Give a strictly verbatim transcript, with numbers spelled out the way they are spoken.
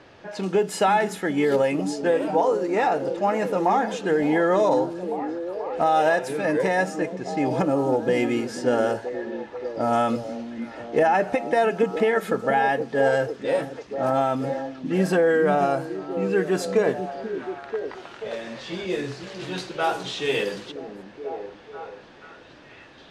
Some good size for yearlings. They're, well, yeah, the twentieth of March, they're a year old. Uh, that's fantastic to see one of the little babies. Uh, um, yeah, I picked out a good pair for Brad. Uh, um, these are uh, these are just good. And she is just about to shed.